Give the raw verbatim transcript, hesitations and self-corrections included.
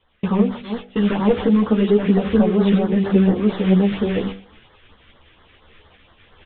Je ne vais pas forcément corriger plusieurs travaux sur un même travaux sur un même projet.